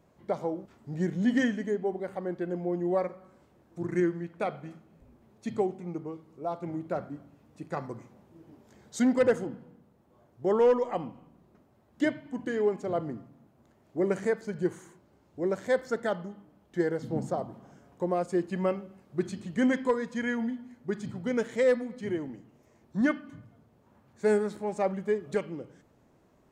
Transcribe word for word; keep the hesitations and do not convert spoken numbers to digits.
taxaw ngir liggéey liggéey boobu nga xamante ne moo ñu war pour réew mi tàbbi ci kaw tund ba laata muy tàbbi ci kàmb gi suñ ko deful ba loolu am képp ku téye woon sa làmmiñ wala xeeb sa jëf wala xeeb sa kàddu tu es responsable commencé ci man ba ci ki gën a kawe ci réew mi ba ci ku gën a xeebu ci réew mi ñëpp seen responsabilité jot na